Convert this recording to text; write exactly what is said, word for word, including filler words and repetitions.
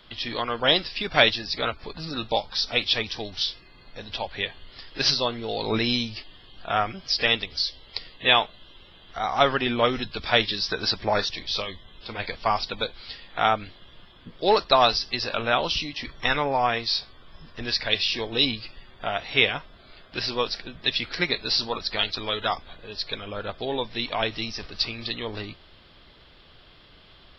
to, on around a few pages, you're going to put this little box, H A Tools, at the top here. This is on your league um, standings. Now, uh, I already loaded the pages that this applies to, so to make it faster, but um, all it does is it allows you to analyze, in this case, your league uh, here. This is what it's, if you click it, this is what it's going to load up. It's going to load up all of the I Ds of the teams in your league.